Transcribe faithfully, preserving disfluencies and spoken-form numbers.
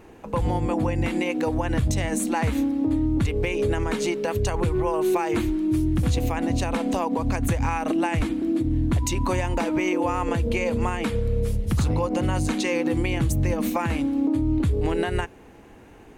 But moment when a nigga wanna test life. Debate na majit after we roll five. Chifane chara thogwa kadze R-line. Atiko yanga bewa I'ma get mine. So go to nasu jade me I'm still fine. Munana